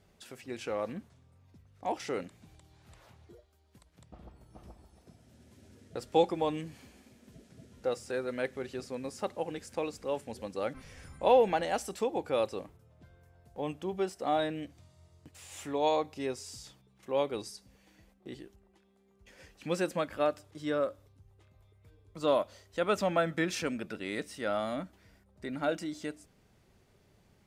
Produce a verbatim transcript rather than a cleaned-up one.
Für viel Schaden. Auch schön. Das Pokémon, das sehr, sehr merkwürdig ist und es hat auch nichts Tolles drauf, muss man sagen. Oh, meine erste Turbokarte. Und du bist ein Florges. Florges. Ich, ich muss jetzt mal gerade hier... So, ich habe jetzt mal meinen Bildschirm gedreht, ja. Den halte ich jetzt